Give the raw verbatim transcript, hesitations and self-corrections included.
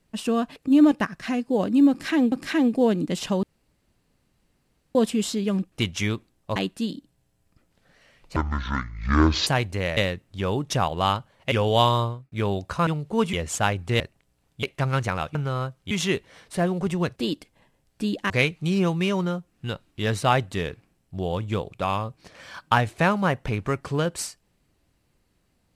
他说你有没有打开过，你有没有 看, 看过你的抽，过去式用 Did you I D， Yes I did， 有找啦，有啊，有看，用过去 Yes I did， 也刚刚讲了呢，于是所以用过去问 Did D I OK， 你有没有呢？那 Yes I did， 我有的。I found my paper clips